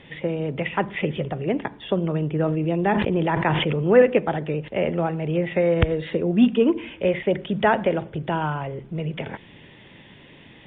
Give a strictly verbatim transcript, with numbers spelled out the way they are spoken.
eh, de esas seiscientas viviendas. Son noventa y dos viviendas en el A K cero nueve, que para que eh, los almerienses se ubiquen, es cerquita del Hospital Mediterráneo.